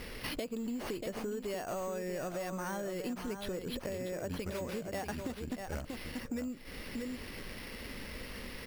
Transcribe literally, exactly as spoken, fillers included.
Jeg kan lige se dig sidde der og, øh, og være meget øh, intellektuel øh, og tænke over det. Ja. Men, men